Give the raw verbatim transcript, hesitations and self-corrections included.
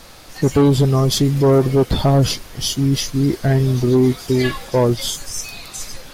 It is a noisy bird with harsh "swee-swee" and "bree-too" calls.